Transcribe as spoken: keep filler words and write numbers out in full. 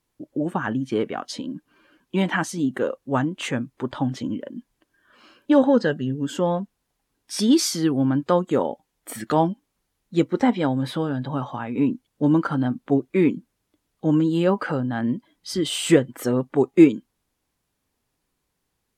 无法理解的表情，因为他是一个完全不同情人。又或者比如说，即使我们都有子宫，也不代表我们所有人都会怀孕，我们可能不孕，我们也有可能是选择不孕。